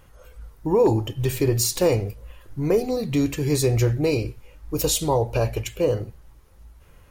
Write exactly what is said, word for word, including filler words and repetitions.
Roode defeated Sting, mainly due to his injured knee, with a small package pin.